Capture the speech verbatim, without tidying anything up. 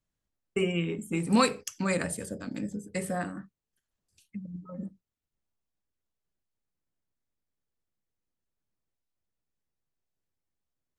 Sí, sí, sí, muy, muy graciosa también esa, esa...